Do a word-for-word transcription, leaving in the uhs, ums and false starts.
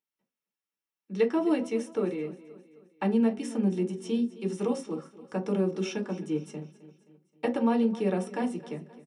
Для кого эти истории? Они написаны для детей и взрослых, которые в душе как дети. Это маленькие рассказики,